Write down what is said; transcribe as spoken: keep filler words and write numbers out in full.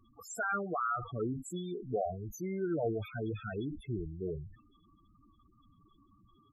生話佢知黃珠路係喺屯門。